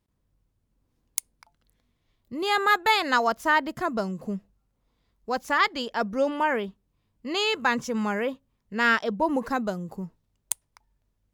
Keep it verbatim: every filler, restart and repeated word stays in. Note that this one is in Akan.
Nneɛma bɛn na wɔtaa de ka banku? Wɔtaa de aburommmɔre ne bankye mmɔre na ɛbɔ mu ka banku.